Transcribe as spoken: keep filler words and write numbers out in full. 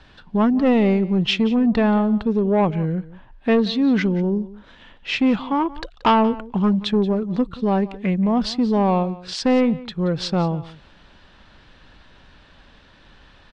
One day, when she went down to the water, as usual, she hopped out onto what looked like a mossy log, saying to herself,